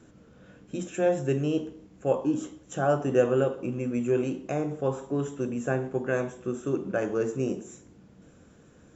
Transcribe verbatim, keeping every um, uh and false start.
he stressed the need for each child to develop individually and for schools to design programmes to suit diverse needs